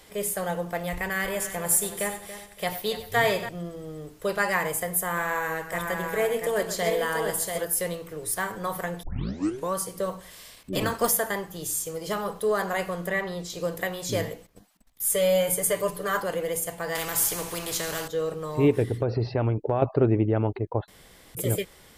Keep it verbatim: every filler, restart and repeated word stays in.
Questa è una compagnia canaria, si chiama Seeker, che affitta e mh, puoi pagare senza carta di credito e c'è la, l'assicurazione inclusa, no franchigia, deposito, e non costa tantissimo. Diciamo, tu andrai con tre amici, con tre amici e se, se sei fortunato arriveresti a pagare massimo quindici euro al giorno. Sì, perché poi se siamo in quattro dividiamo anche i costi. Sì, sì.